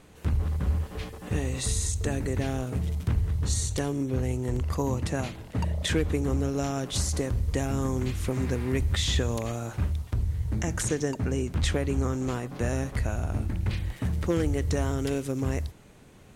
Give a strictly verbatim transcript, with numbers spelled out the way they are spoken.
I staggered out, stumbling and caught up, tripping on the large step down from the rickshaw, accidentally treading on my burqa, pulling it down over my